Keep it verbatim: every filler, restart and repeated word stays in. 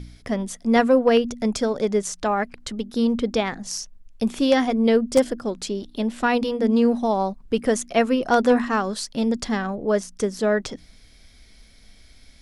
Never wait until it is dark to begin to dance, and Thea had no difficulty in finding the new hall because every other house in the town was deserted.